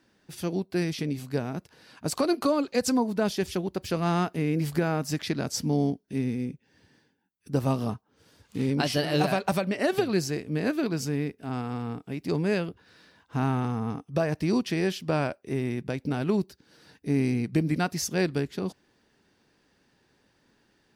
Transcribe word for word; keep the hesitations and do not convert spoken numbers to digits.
אפשרות שנפגעת. אז קודם כל, עצם העובדה שאפשרות הפשרה נפגעת, זה כשלעצמו דבר רע. אבל, אבל מעבר לזה, מעבר לזה, הייתי אומר, הבעייתיות שיש בהתנהלות במדינת ישראל בהקשר